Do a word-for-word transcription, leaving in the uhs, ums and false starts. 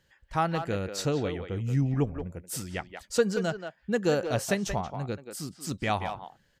它那个车尾有个 U 弄的那个字样，甚至呢那个呃 Sentra 那个字字标哈，